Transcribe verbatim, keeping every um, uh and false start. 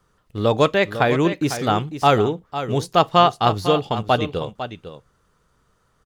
লগতে খাইৰুল ইছলাম আৰু মুস্তাফা আফজল সম্পাদিত